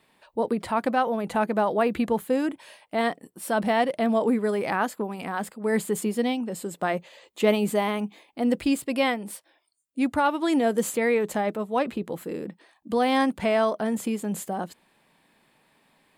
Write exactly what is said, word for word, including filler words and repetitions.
what we talk about when we talk about white people food, and subhead, and what we really ask when we ask, where's the seasoning? This was by Jenny Zhang. And the piece begins. You probably know the stereotype of white people food. Bland, pale, unseasoned stuff.